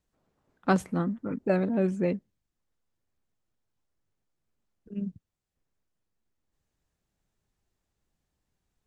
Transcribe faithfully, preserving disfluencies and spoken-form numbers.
اصلا بتعملها ازاي؟ مم.